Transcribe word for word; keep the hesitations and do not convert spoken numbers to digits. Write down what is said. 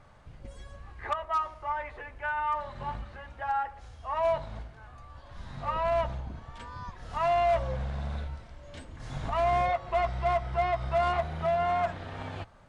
Come on, boys and girls, moms and dads, up, up, up, up, up, up, up, up, up.